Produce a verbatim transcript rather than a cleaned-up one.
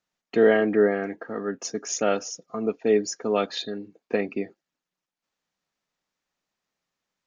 Duran Duran covered "Success" on the Faves collection "Thank You".